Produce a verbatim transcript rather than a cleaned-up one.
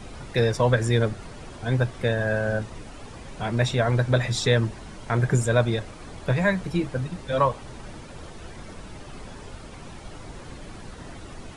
عندك صوابع زينب، عندك آه، ماشي، عندك بلح الشام، عندك الزلابيه. ففي حاجات كتير، فدي اختيارات.